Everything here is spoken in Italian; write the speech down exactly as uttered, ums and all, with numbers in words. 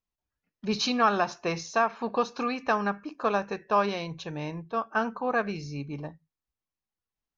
Vicino alla stessa fu costruita una piccola tettoia in cemento ancora visibile.